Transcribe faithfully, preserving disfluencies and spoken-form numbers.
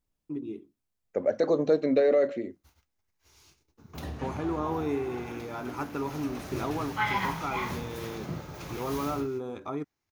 بالليل. طب اتاك اون تايتن ده ايه رايك فيه؟ هو حلو قوي. يعني حتى الواحد في الاول ما كنتش متوقع ال- اللي هو الولد الايرون